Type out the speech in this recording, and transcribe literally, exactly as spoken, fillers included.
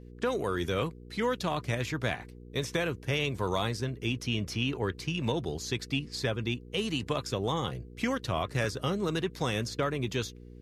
Don't worry, though. Pure Talk has your back. Instead of paying Verizon, A T and T, or T-Mobile sixty, seventy, eighty bucks a line, Pure Talk has unlimited plans starting at just